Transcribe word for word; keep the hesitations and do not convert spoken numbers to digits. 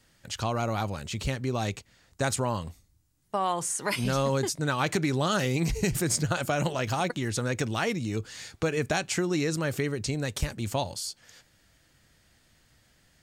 Colorado Avalanche. You can't be like, that's wrong. False, right? No, it's no. I could be lying if it's not. If I don't like hockey or something, I could lie to you. But if that truly is my favorite team, that can't be false.